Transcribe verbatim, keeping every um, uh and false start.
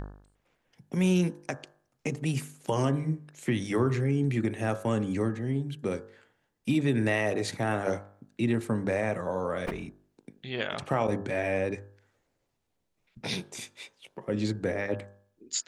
I mean, I, it'd be fun for your dreams. You can have fun in your dreams, but even that is kind of either from bad or all right. It's Yeah. probably bad. It's probably just bad. It's